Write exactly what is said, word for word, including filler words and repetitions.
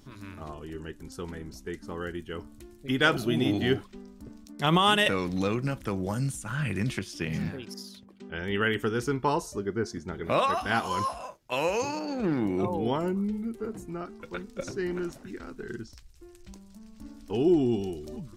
Mm-hmm. Oh, you're making so many mistakes already, Joe. B-dubs, we need you. I'm on it. So loading up the one side. Interesting. Nice. And you ready for this impulse? Look at this. He's not going to expect oh. that one. Oh. One that's not quite the same as the others. Oh.